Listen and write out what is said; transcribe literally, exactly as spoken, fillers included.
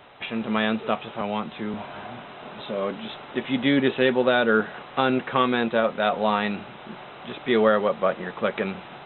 into my unstuffed if I want to. So just if you do disable that or uncomment out that line, just be aware of what button you're clicking.